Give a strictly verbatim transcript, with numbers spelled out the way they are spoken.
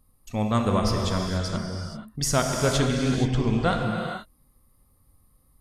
Şimdi ondan da bahsedeceğim birazdan. Bir saatlik açabildiğim oturumda